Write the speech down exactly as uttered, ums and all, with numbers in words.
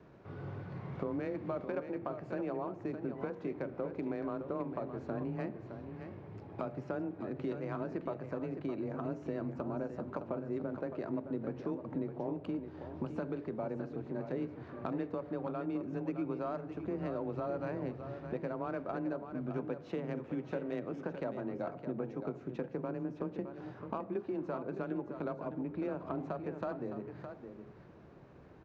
तो मैं एक बार फिर अपने पाकिस्तानी आवाम से एक रिक्वेस्ट ये करता हूँ कि मैं मानता हूँ हम पाकिस्तानी हैं, पाकिस्तान के लिहाज से, पाकिस्तानी के लिहाज से हम हमारा सबका फ़र्ज़ ये बनता है कि हम अपने बच्चों, अपने कौम की मुस्तक़बिल के बारे में सोचना चाहिए। हमने तो अपने ग़ुलामी ज़िंदगी गुजार चुके हैं और गुजार रहे हैं, लेकिन हमारे अन्य जो बच्चे हैं फ्यूचर में उसका क्या बनेगा। अपने बच्चों के फ्यूचर के बारे में सोचें। आप लोग की इन ज़ालिमों के ख़िलाफ़ आप निकलिए, खान साहब के साथ दे दें।